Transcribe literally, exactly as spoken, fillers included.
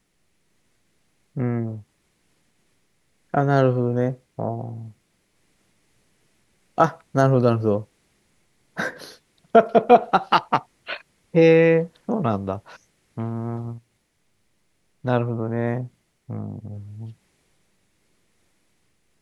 うん。あ、なるほどね。あーあ、なるほど、なるほど。へえ、そうなんだ。うーん。なるほどね。うん。